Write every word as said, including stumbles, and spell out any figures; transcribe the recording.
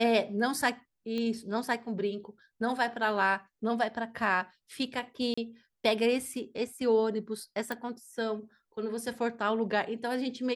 É, não sai isso, não sai com brinco, não vai para lá, não vai para cá, fica aqui, pega esse esse ônibus, essa condição, quando você for tal lugar. Então a gente meio